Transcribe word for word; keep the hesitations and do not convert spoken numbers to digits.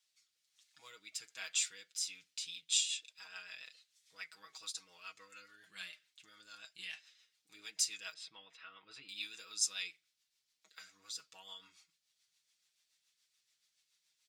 what we took that trip to teach at, like, we're close to Moab or whatever. Right. Do you remember that? Yeah. We went to that small town. Was it you that was like, uh, was it Balm?